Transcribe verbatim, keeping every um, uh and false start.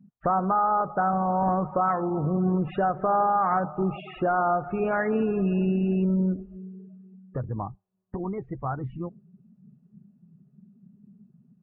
فما تنفعهم शफाअत الशाफिईन। तर्जुमा, तो उन्हें सिफारिशियों